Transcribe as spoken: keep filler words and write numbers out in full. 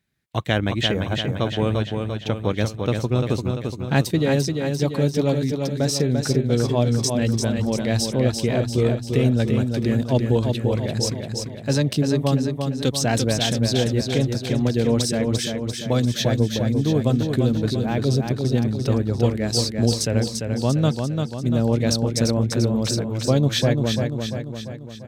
Akár meg is élhessünk abból, hogy csak horgászattal foglalkoznak? Hát figyelj, ez, ez gyakorlatilag itt beszélünk körülbelül harminc-negyven horgászról, aki ebből tényleg meg tud élni abból, hogy horgászik. Ezen kívül van több száz versenyző egyébként, aki a magyarországos bajnokságokban indul, vannak különböző ágazatok, ugye, mint ahogy a horgász módszerek vannak, minden horgász módszer van, külön országos bajnokság van.